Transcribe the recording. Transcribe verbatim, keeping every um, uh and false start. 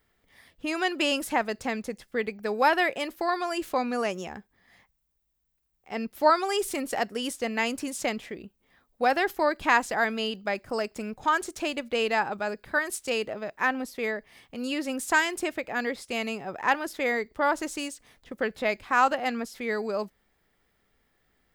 Human beings have attempted to predict the weather informally for millennia, and formally since at least the nineteenth century. Weather forecasts are made by collecting quantitative data about the current state of the atmosphere and using scientific understanding of atmospheric processes to project how the atmosphere will